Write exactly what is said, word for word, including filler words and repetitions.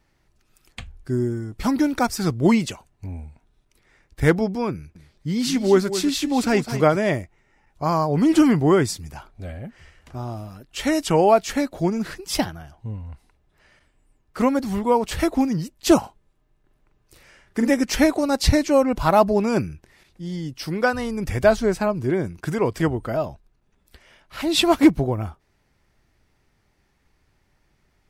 그 평균 값에서 모이죠. 음. 대부분 이십오에서 칠십오 사이 구간에 아, 오밀조밀 모여 있습니다. 네. 아, 최저와 최고는 흔치 않아요. 음. 그럼에도 불구하고 최고는 있죠. 근데 그 최고나 최저를 바라보는 이 중간에 있는 대다수의 사람들은 그들을 어떻게 볼까요? 한심하게 보거나